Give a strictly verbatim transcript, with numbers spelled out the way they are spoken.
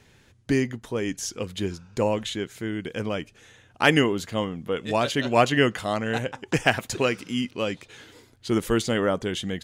big plates of just dog shit food. And like, I knew it was coming, but watching watching O'Connor have to like eat like. So the first night we're out there, she makes